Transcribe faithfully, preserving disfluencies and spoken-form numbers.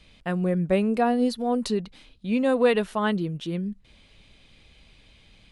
And when Ben Gunn is wanted, you know where to find him, Jim.